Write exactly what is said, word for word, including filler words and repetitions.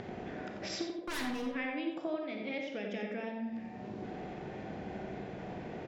Superman, Irene Cohn and S. Rajendran.